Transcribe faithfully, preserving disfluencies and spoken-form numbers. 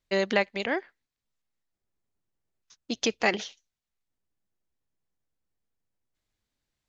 de Black Mirror. ¿Y qué tal?